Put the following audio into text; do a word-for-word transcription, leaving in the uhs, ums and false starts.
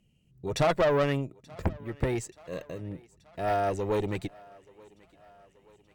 We'll talk about running your pace uh, and, uh, as a way to make it